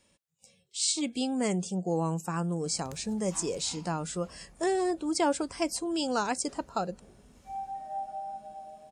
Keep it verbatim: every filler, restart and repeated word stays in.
士兵们听国王发怒，小声地解释道说，嗯，独角兽太聪明了，而且它跑得